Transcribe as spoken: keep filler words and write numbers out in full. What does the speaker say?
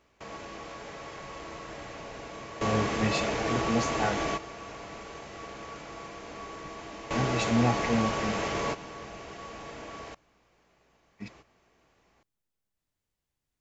طيب ماشي كده خلصت حاجة. مش هنلعب كده ممكن.